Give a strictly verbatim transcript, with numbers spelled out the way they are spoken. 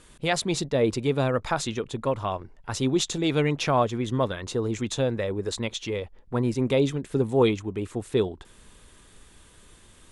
He asked me today to give her a passage up to Godhavn, as he wished to leave her in charge of his mother until his return there with us next year, when his engagement for the voyage would be fulfilled.